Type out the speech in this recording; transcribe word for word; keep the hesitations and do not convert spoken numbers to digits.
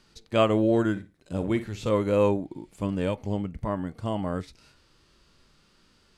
got awarded a week or so ago from the Oklahoma Department of Commerce